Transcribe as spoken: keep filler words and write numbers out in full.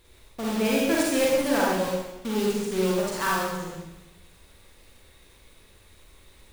On the very first day of his arrival, he made his way over to Allerton.